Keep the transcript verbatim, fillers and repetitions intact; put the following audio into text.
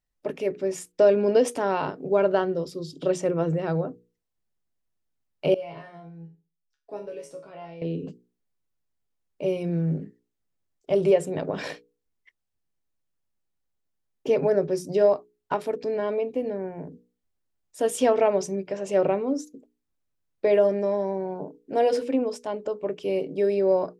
porque pues todo el mundo está guardando sus reservas de agua eh, am, cuando les tocará el, em, el día sin agua. Que bueno, pues yo afortunadamente no, o sea, sí ahorramos en mi casa, sí ahorramos, pero no, no lo sufrimos tanto porque yo vivo